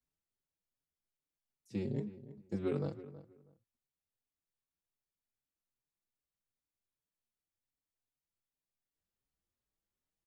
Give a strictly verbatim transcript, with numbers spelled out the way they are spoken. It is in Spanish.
Sí, es verdad.